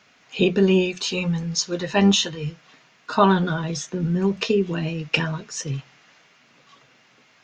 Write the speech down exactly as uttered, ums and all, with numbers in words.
He believed humans would eventually colonize the Milky Way galaxy.